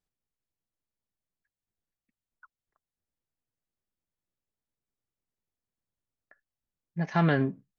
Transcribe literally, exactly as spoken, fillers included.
那他们